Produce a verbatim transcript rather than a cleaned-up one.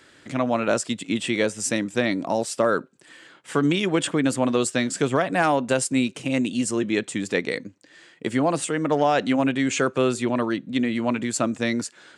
I kind of wanted to ask each, each of you guys the same thing. I'll start. For me, Witch Queen is one of those things, because right now, Destiny can easily be a Tuesday game. If you want to stream it a lot, you want to do Sherpas, you want to re, you know, you want to do some things,